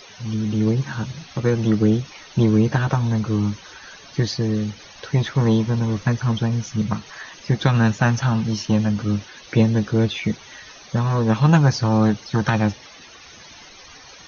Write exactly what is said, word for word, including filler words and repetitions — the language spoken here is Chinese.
李李维他啊，不是李维李维搭档那个，就是推出了一个那个翻唱专辑嘛，就专门翻唱一些那个别人的歌曲，然后然后那个时候就大家。